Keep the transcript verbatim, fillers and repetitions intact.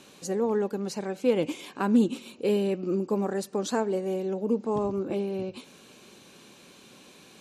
Desde luego, lo que me se refiere a mí eh, como responsable del grupo eh,